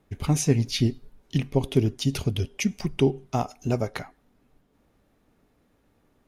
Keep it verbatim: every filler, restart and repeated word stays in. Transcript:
Du prince héritier, il porte le titre de Tuputo à Lavaca.